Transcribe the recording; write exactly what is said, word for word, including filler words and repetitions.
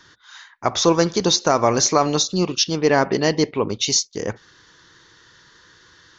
Absolventi dostávali slavnostní ručně vyráběné diplomy čistě jako